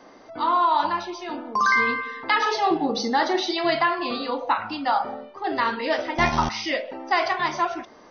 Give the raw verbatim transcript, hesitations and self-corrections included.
哦，纳税信用补评，纳税信用补评呢，就是因为当年有法定的困难，没有参加考试，在障碍消除